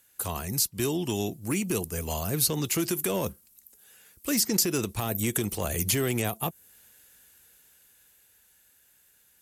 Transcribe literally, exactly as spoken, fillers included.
kinds build or rebuild their lives on the truth of God. Please consider the part you can play during our up